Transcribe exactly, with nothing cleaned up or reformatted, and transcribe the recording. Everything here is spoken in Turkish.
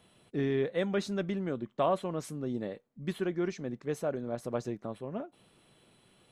Ee, en başında bilmiyorduk. Daha sonrasında yine bir süre görüşmedik vesaire üniversite başladıktan sonra.